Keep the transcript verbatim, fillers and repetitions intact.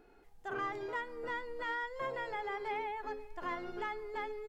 Tra la la la la la la la la, tra la la.